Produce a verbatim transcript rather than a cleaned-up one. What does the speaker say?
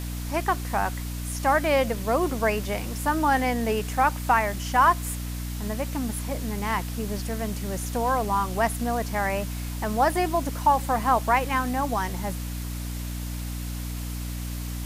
pickup truck started road raging. Someone in the truck fired shots and the victim was hit in the neck. He was driven to a store along West Military and was able to call for help. Right now, no one has